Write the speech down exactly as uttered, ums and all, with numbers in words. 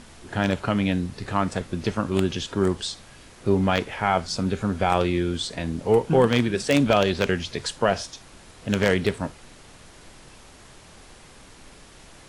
kind of coming into contact with different religious groups who might have some different values, and or, or maybe the same values that are just expressed in a very different